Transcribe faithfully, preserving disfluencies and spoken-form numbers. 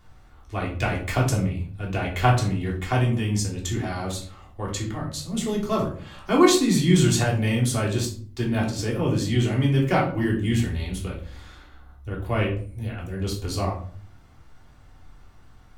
like dichotomy, a dichotomy. You're cutting things into two halves or two parts. That was really clever. I wish these users had names, so I just didn't have to say, oh, this user. I mean, they've got weird usernames, but they're quite, yeah, they're just bizarre.